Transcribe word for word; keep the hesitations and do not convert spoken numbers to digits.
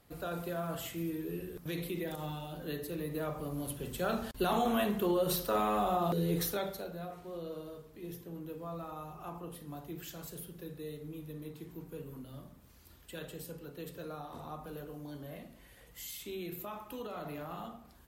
Realitatea și vechirea rețelei de apă în mod special. La momentul ăsta, extracția de apă este undeva la aproximativ șase sute de mii de metri cub pe lună, ceea ce se plătește la apele române, și facturarea